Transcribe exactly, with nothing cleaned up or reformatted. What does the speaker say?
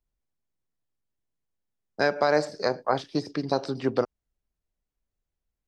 É, parece, é, acho que esse pintar tudo de branco